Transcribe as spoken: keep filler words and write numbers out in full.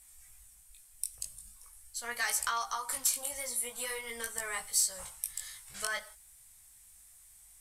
Sorry guys, I'll, I'll continue this video in another episode, but